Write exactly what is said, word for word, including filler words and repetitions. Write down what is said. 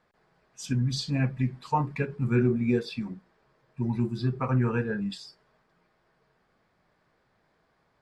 Celui-ci implique trente-quatre nouvelles obligations, dont je vous épargnerai la liste.